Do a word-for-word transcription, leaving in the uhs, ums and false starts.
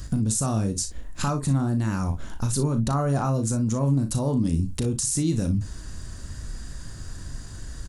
And besides, how can I now, after what Darya Alexandrovna told me, go to see them?